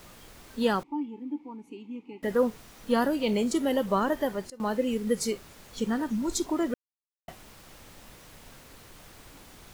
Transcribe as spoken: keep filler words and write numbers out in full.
என் அப்பா இறந்து போன செய்தியை கேட்டதும் யாரோ என் நெஞ்சு மேல பாரத்தை வச்ச மாதிரி இருந்துச்சு. என்னால மூச்சு கூட